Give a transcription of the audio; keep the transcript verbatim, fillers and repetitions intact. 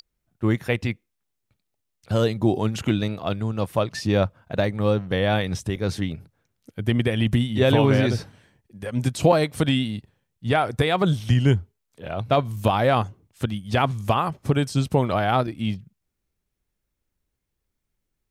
du ikke rigtig havde en god undskyldning, og nu når folk siger, at der ikke er noget værre end stikkersvin. Det er mit alibi. Ja, lige præcis. Det. Jamen, det tror jeg ikke, fordi jeg, da jeg var lille, ja. der var jeg, fordi jeg var på det tidspunkt, og jeg er i